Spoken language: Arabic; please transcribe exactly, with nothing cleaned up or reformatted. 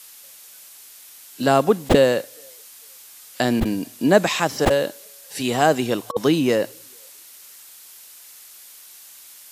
لا بد أن نبحث في هذه القضية